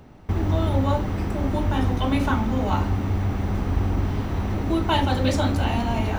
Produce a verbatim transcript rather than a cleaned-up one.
ก็รู้ว่ากูพูดไปเขาก็ไม่ฟังกูอ่ะพูดไปเขาจะไม่สนใจอะไรอ่ะ